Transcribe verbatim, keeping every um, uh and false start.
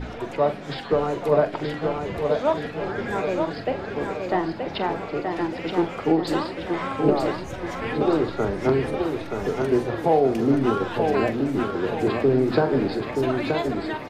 To try to describe what actually drives, what actually drives. How they respect it, stand for charity, stand for good causes, good causes. It's very strange, and it's very strange. And there's a whole meaning, the whole meaning of it. It's doing exactly this, it's doing exactly this.